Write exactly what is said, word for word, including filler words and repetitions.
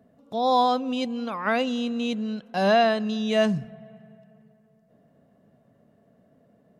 min aynin aniyah